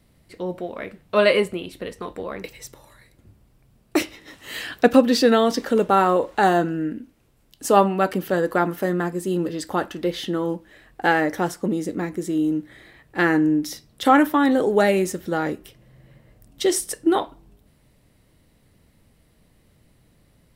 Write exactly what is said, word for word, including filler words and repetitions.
or boring. Well, it is niche, but it's not boring. It is boring. I published an article about, um, so I'm working for the Gramophone magazine, which is quite traditional, uh, classical music magazine, and trying to find little ways of like, just not